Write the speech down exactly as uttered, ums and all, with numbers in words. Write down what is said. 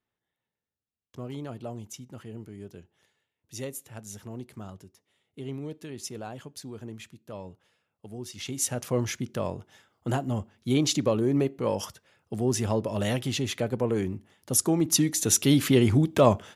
Die Marina hat lange Zeit nach ihrem Bruder. Bis jetzt hat er sich noch nicht gemeldet. Ihre Mutter ist sie allein besuchen im Spital, obwohl sie Schiss hat vor dem Spital. Und hat noch jenste Ballone mitgebracht, obwohl sie halb allergisch ist gegen Ballone. Das Gummizeugs, das greift ihre Haut an,